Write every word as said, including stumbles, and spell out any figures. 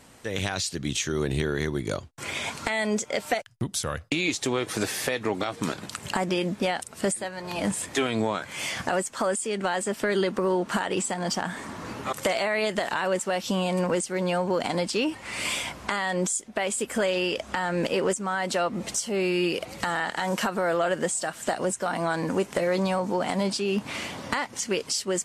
It has to be true, and here, here we go. And effect. Oops, sorry. You used to work for the federal government. I did, yeah, for seven years. Doing what? I was policy advisor for a Liberal Party senator. The area that I was working in was renewable energy, and basically um, it was my job to uh, uncover a lot of the stuff that was going on with the Renewable Energy Act, which was